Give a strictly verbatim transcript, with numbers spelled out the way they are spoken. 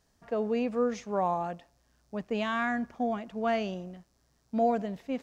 a weaver's rod, with the iron point weighing more than fifty